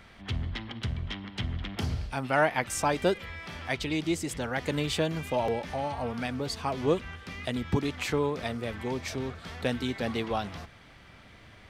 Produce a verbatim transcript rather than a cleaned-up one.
I'm very excited. Actually, this is the recognition for our, all our members' hard work, and we put it through, and we have go through twenty twenty-one.